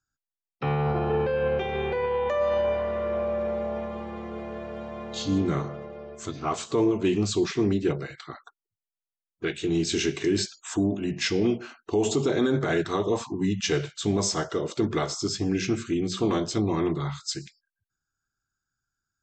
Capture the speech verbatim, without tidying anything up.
China. Verhaftung wegen Social-Media-Beitrag. Der chinesische Christ Fu Lichun postete einen Beitrag auf WeChat zum Massaker auf dem Platz des himmlischen Friedens von neunzehnhundertneunundachtzig.